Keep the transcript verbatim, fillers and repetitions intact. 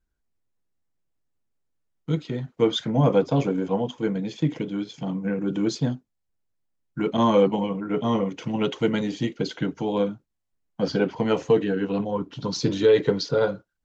OK. Ouais, parce que moi, Avatar, je l'avais vraiment trouvé magnifique, le deux, enfin, mais le deux aussi, hein. Le un, heu, bon, le un, heu, tout le monde l'a trouvé magnifique parce que pour, heu, enfin, c'est la première fois qu'il y avait vraiment, heu, tout en C G I comme ça.